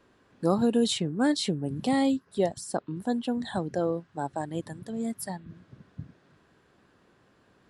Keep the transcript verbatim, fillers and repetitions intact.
我去到荃灣荃榮街約十五分鐘後到，麻煩你等多一陣